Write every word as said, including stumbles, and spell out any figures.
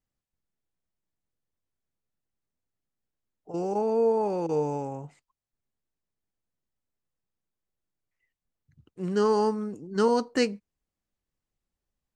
Oh, no, no te